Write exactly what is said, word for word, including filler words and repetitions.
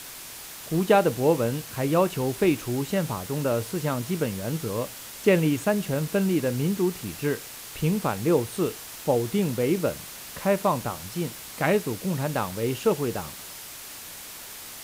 胡家的博文还要求废除宪法中的四项基本原则，建立三权分立的民主体制，平反六四，否定维稳，开放党禁，改组共产党为社会党。